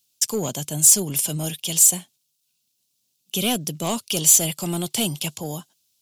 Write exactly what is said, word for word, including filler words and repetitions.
skådat en solförmörkelse. Gräddbakelser kom man att tänka på